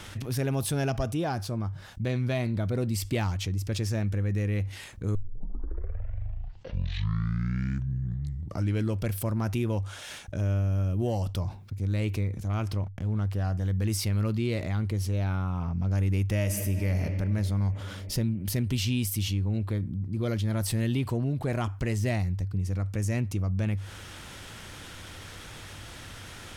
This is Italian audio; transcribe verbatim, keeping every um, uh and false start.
Se l'emozione e l'apatia, insomma, ben venga, però dispiace, dispiace sempre vedere uh, a livello performativo uh, vuoto, perché lei, che tra l'altro è una che ha delle bellissime melodie, e anche se ha magari dei testi che per me sono sem- semplicistici, comunque di quella generazione lì, comunque rappresenta, quindi se rappresenti va bene.